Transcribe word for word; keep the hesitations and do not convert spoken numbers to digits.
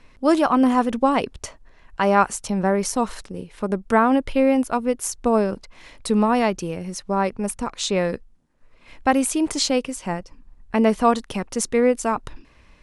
"Will your honour have it wiped?" I asked him very softly, for the brown appearance of it spoiled, to my idea, his white mustachio. But he seemed to shake his head, and I thought it kept his spirits up.